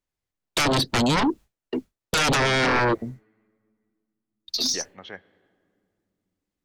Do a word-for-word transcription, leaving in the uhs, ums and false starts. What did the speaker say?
todo español, pero... Ya, no sé.